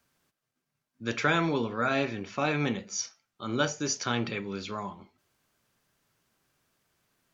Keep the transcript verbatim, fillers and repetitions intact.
The tram will arrive in five minutes, unless this timetable is wrong.